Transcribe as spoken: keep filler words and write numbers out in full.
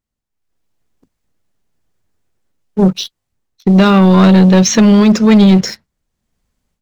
Pô, que, que da hora, deve ser muito bonito.